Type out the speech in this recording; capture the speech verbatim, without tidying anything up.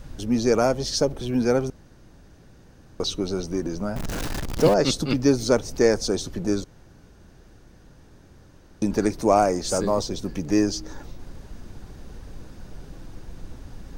Os Miseráveis, que sabem que os Miseráveis as coisas deles, não é? Então a estupidez dos arquitetos, a estupidez dos intelectuais, a Sim. nossa estupidez